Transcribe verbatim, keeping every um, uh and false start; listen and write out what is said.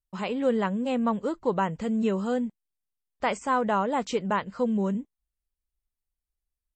Hãy luôn lắng nghe mong ước của bản thân nhiều hơn. Tại sao đó là chuyện bạn không muốn?